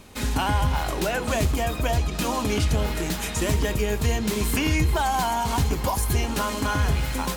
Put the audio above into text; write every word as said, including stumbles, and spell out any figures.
Ah, where reggae, reggae do me strong thing. Said you're giving me fever. You're busting my mind.